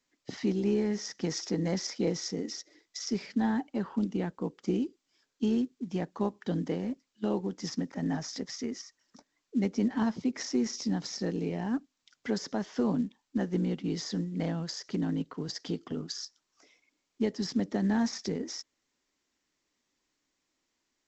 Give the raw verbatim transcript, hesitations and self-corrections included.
Φιλίες και στενές σχέσεις συχνά έχουν διακοπεί ή διακόπτονται λόγω της μετανάστευσης. Με την άφιξη στην Αυστραλία προσπαθούν να δημιουργήσουν νέους κοινωνικούς κύκλους. Για τους μετανάστες,